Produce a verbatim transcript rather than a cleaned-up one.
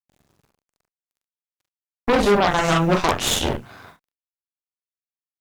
我也觉得软糖洋芋好吃。